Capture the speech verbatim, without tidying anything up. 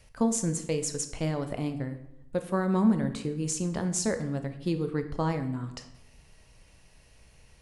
Coulson's face was pale with anger, but for a moment or two he seemed uncertain whether he would reply or not.